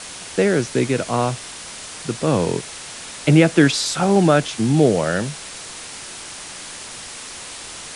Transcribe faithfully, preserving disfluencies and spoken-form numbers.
there as they get off the boat. And yet there's so much more